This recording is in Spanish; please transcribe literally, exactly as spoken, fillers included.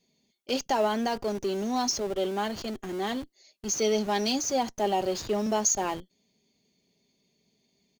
Esta banda continúa sobre el margen anal y se desvanece hasta la región basal.